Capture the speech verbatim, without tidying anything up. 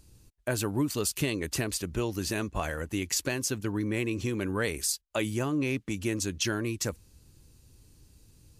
As a ruthless king attempts to build his empire at the expense of the remaining human race, a young ape begins a journey to